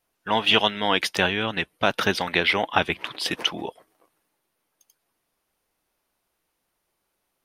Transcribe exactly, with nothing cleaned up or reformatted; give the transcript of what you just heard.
L'environnement extérieur n'est pas très engageant avec toutes ces tours.